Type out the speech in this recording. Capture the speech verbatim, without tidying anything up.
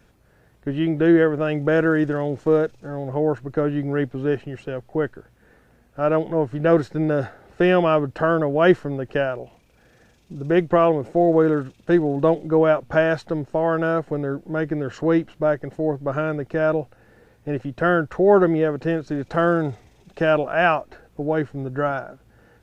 because you can do everything better either on foot or on a horse because you can reposition yourself quicker. I don't know if you noticed in the film, I would turn away from the cattle. The big problem with four-wheelers, people don't go out past them far enough when they're making their sweeps back and forth behind the cattle. And if you turn toward them, you have a tendency to turn cattle out away from the drive.